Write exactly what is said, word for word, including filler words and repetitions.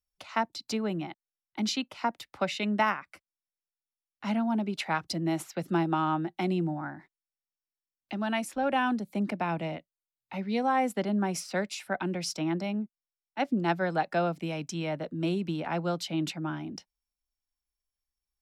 kept doing it, and she kept pushing back. I don't want to be trapped in this with my mom anymore. And when I slow down to think about it, I realize that in my search for understanding, I've never let go of the idea that maybe I will change her mind.